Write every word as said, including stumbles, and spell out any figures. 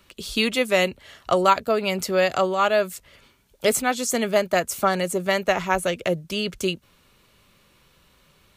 huge event, a lot going into it, a lot of, it's not just an event that's fun, it's an event that has like a deep, deep